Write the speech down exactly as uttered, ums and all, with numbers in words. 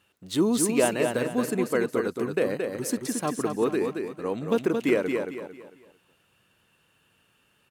ஜூசியான தர்பூசணி பழத்தோட துண்டை ருசிச்சு சாப்பிடும் போது ரொம்ப திருப்தியா இருக்கும்.